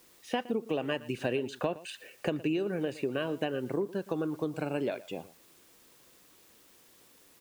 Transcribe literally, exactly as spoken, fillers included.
S'ha proclamat diferents cops campiona nacional tant en ruta com en contrarellotge.